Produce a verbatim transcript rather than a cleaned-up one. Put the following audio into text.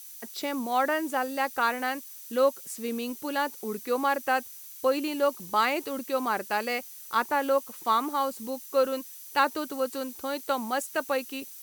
मातशें मॉडर्न जाल्ल्या कारणान लोक स्विमींग पुलांत उडक्यो मारतात पयलीं लोक बांयत उडक्यो मारताले आतां लोक फार्म हावस बूक करून तातूंत वचून थंय तो मस्त पैकी